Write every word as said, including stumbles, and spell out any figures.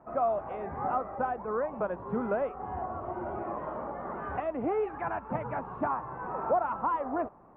is outside the ring, but it's too late. And he's going to take a shot. What a high risk.